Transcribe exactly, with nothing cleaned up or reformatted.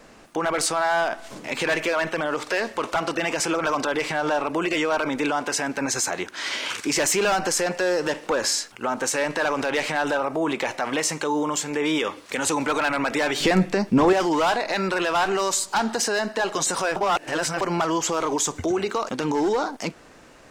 por una persona jerárquicamente menor a usted, por tanto tiene que hacerlo con la Contraloría General de la República y yo voy a remitir los antecedentes necesarios. Y si así los antecedentes después, los antecedentes de la Contraloría General de la República establecen que hubo un uso indebido, que no se cumplió con la normativa vigente, no voy a dudar en relevar los antecedentes al Consejo de Estado por mal uso de recursos públicos. No tengo duda en